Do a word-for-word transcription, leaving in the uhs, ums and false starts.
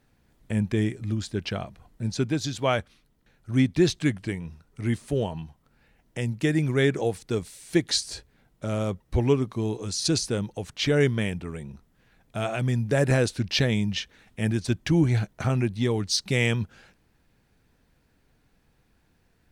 and they lose their job. And so this is why redistricting reform and getting rid of the fixed uh, political uh, system of gerrymandering, uh, I mean, that has to change, and it's a two hundred year old scam.